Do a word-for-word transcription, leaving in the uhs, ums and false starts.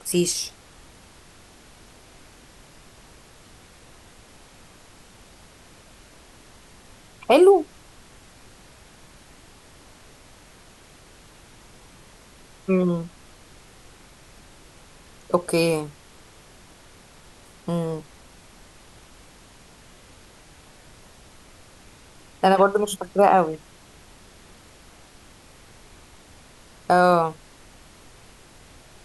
سيش. حلو. امم. اوكي. امم. انا برضو مش فاكراه قوي. اه.